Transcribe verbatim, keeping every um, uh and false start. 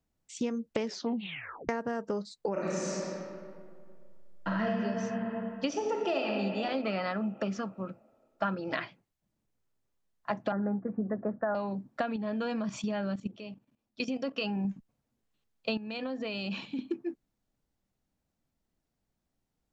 cien pesos cada dos horas. Ay, Dios. Yo siento que me iría el de ganar un peso por caminar. Actualmente siento que he estado caminando demasiado, así que yo siento que en, en menos de